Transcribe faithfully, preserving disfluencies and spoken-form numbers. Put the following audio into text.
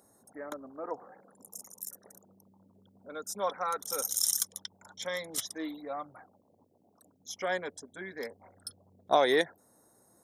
down in the middle. And it's not hard to change the um, strainer to do that. Oh yeah?